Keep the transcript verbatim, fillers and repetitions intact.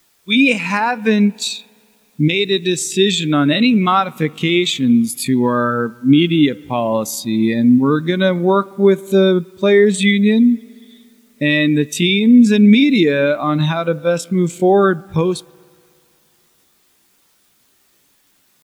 We haven't made a decision on any modifications to our media policy, and we're going to work with the players' union and the teams and media on how to best move forward post